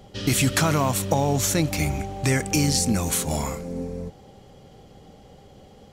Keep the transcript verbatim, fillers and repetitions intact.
If you cut off all thinking, there is no form.